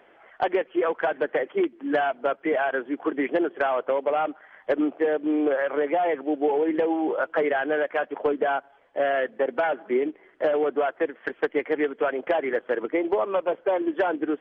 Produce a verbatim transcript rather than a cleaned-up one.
ئەگەرچی ئەو کات بە تاکید لە بە پێ ئارەزوی کوردیش نەنووسراوەتەوە بەڵام ڕێگایەک بوو بۆ ئەوەی لەو قەیرانە لە کاتی خۆیدا دەرباز بین و دواتر فرسەتێکە بێ بتوانین کاری لەسەر بکەین بۆ ئەمە بەستان لجان دروست